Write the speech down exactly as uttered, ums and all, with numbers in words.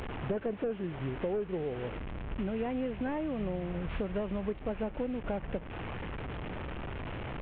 До конца жизни, того и другого. Ну, я не знаю, ну, что должно быть по закону как-то.